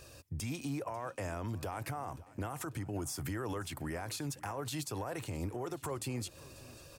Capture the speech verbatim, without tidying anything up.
D E R M dot com. Not for people with severe allergic reactions, allergies to lidocaine, or the proteins